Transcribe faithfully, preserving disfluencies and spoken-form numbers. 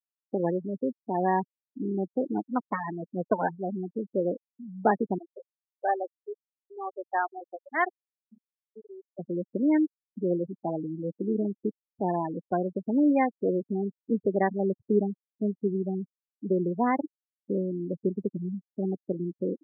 por varios meses cada noche, no, no cada noche, no todas las noches, pero básicamente todas las noches nos estábamos a cenar, y pues ellos tenían, yo les estaba leyendo ese libro para los padres de familia que desean integrar la lectura en su vida del hogar. Eh, los tiempos que tenemos son excelente